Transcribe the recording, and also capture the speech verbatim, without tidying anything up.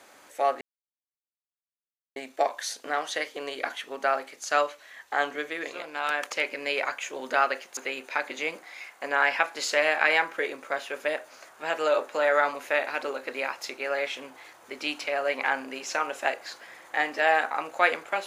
for the, the box. Now taking the actual Dalek itself and reviewing so it. Now I've taken the actual Dalek to the packaging, and I have to say I am pretty impressed with it. I've had a little play around with it, had a look at the articulation, the detailing and the sound effects, and uh, I'm quite impressed